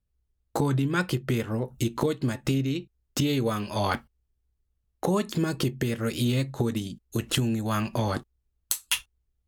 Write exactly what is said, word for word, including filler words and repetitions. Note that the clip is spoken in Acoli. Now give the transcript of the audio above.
Kodi ma kipito i koc matidi tye i wang ot. Koc ma kipito iye kodi ocung i wang ot.